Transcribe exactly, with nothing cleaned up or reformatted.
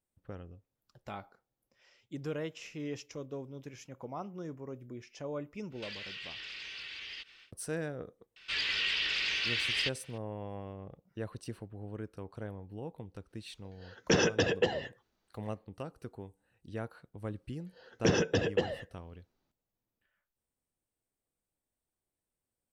попереду. Так. І, до речі, щодо внутрішньокомандної боротьби, ще у Альпін була боротьба. Це, якщо чесно, я хотів обговорити окремим блоком тактичну командну, командну тактику, як в Альпін, так і в Альфа Таурі.